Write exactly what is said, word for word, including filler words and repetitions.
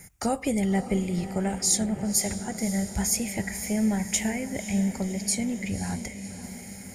Copie della pellicola sono conservate nel Pacific Film Archive e in collezioni private.